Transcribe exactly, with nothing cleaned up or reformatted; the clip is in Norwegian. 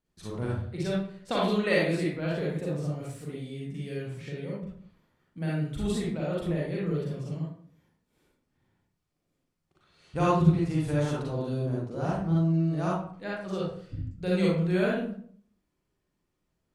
Ikke sant? Samme som lege og sykepleier skal ikke tjene sammen fordi de gjør forskjellig jobb. Men to sykepleiere og to leger burde tjene sammen. Ja, det tok litt tid før jeg skjønte hva du mente der, men ja. Ja, altså, den jobben du gjør,